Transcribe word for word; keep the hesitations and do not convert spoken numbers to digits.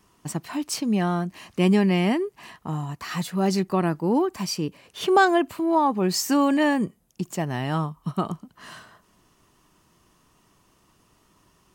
서 펼치면 내년엔 어, 다 좋아질 거라고 다시 희망을 품어볼 수는 있잖아요.